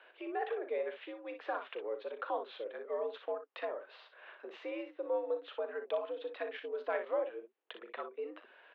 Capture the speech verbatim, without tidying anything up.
He met her again a few weeks afterwards at a concert in Earlsfort Terrace, and seized the moments when her daughter's attention was diverted to become intimate.